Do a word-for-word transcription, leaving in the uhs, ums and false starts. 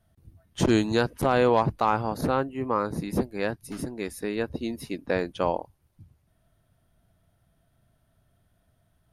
全日制或大學生於晚市星期一至星期四一天前訂座